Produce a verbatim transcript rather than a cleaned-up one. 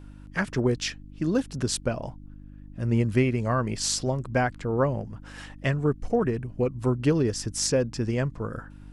after which he lifted the spell, and the invading army slunk back to Rome and reported what Vergilius had said to the emperor.